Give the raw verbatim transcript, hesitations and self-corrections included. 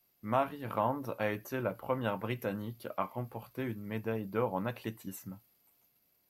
Mary Rand a été la première Britannique à remporter une médaille d'or en athlétisme.